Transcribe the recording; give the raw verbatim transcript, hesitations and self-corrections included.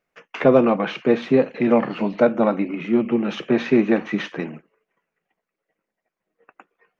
Cada nova espècie era el resultat de la divisió d'una espècie ja existent.